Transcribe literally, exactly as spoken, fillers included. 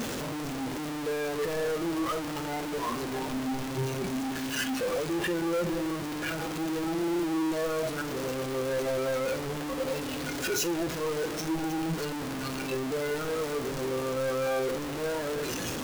إلا كانوا عنها معرضين فأدخل يدهم بالحق لما جاءهم فسوف يأتون